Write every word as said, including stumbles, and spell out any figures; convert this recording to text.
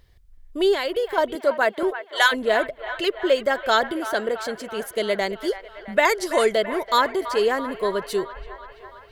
మీ ID కార్డుతో పాటు, lanyard, clip లేదా కార్డును సంరక్షించి తీసుకెళ్లడానికి బ్యాడ్జ్ హోల్డర్ను ఆర్డర్ చేయాలనుకోవచ్చు.